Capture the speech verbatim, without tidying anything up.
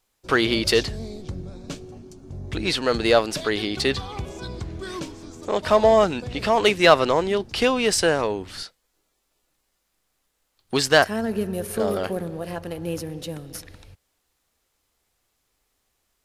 preheated. Please remember the oven's preheated. Oh, come on. You can't leave the oven on. You'll kill yourselves. Was that... Tyler gave me a full oh, no. report on what happened at Nazer and Jones.